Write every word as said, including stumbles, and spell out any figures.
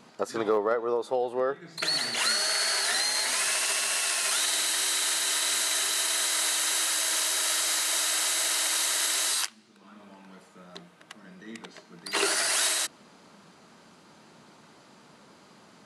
That's going to go right where those holes were.